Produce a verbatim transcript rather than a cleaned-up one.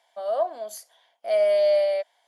mãos, é,